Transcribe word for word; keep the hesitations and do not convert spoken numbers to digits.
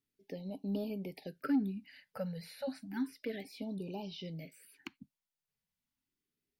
mérite d'être connu comme source d'inspiration de la jeunesse.